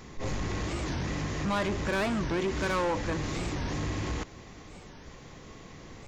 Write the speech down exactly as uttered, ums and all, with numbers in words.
Марик Крайм, Дори караоке.